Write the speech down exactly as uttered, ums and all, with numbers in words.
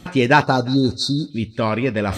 È data a dieci vittorie della